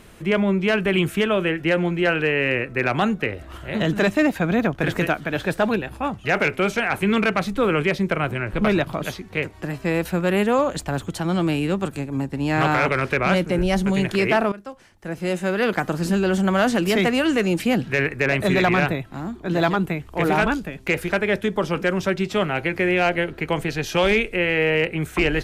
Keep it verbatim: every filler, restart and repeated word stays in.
Día Mundial del Infiel o del Día Mundial de, del Amante, ¿eh? El trece de febrero, pero, trece... Es que, pero es que está muy lejos. Ya, pero todo eso, haciendo un repasito de los días internacionales. ¿Qué muy pasa? Lejos. Así, ¿qué? trece de febrero, estaba escuchando, no me he ido porque me tenía no, claro que no te vas, me tenías muy inquieta, Roberto. trece de febrero, el catorce es el de los enamorados, el día sí. anterior el del infiel. De, de la infidelidad. El del amante. Ah, el del amante. O la amante. Que fíjate que estoy por sortear un salchichón a aquel que diga que, que confiese, soy eh, infiel.